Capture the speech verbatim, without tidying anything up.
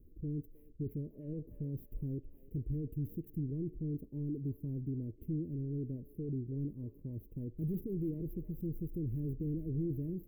points, which are all cross-type, compared to sixty-one points on the five D Mark two and only about forty-one are cross-type. Additionally, the autofocusing system has been revamped